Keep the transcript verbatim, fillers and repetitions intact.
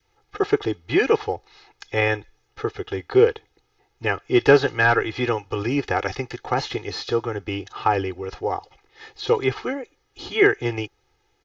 perfectly beautiful and perfectly good. Now, it doesn't matter if you don't believe that. I think the question is still going to be highly worthwhile. So if we're here in the